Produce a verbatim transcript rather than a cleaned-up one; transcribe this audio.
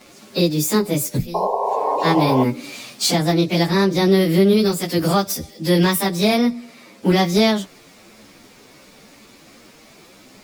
et du Saint-Esprit. Amen. Chers amis pèlerins, bienvenue dans cette grotte de Massabielle, où la Vierge